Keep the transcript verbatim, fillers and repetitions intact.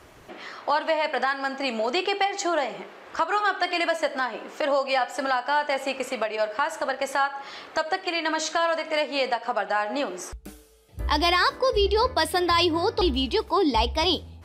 और वह प्रधानमंत्री मोदी के पैर छू रहे हैं। खबरों में अब तक के लिए बस इतना ही। फिर होगी आपसे मुलाकात ऐसी किसी बड़ी और खास खबर के साथ। तब तक के लिए नमस्कार और देखते रहिए द खबरदार न्यूज। अगर आपको वीडियो पसंद आई हो तो वीडियो को लाइक करें,